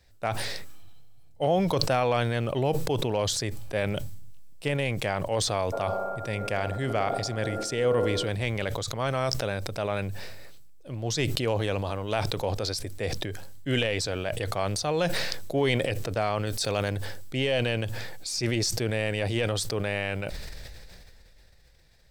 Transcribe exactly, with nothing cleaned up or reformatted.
Onko tällainen lopputulos sitten kenenkään osalta mitenkään hyvä esimerkiksi Euroviisujen hengelle, koska mä aina ajattelen, että tällainen musiikkiohjelmahan on lähtökohtaisesti tehty yleisölle ja kansalle, kuin että tämä on nyt sellainen pienen, sivistyneen ja hienostuneen